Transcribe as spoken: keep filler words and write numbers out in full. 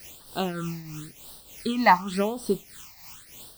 Euh, et l'argent, c'est